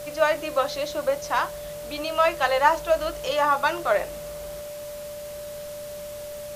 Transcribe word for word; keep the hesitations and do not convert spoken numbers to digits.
বিজয় দিবসের শুভেচ্ছা বিনিময়কালে রাষ্ট্রদূত এই আহ্বান করেন।